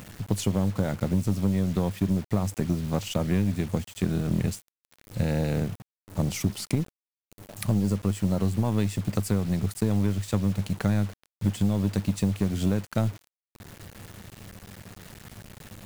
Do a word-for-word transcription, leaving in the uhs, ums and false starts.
potrzebowałem kajaka, więc zadzwoniłem do firmy Plastex w Warszawie, gdzie właścicielem jest e, pan Szubski. On mnie zaprosił na rozmowę i się pyta, co ja od niego chcę. Ja mówię, że chciałbym taki kajak wyczynowy, taki cienki jak żyletka.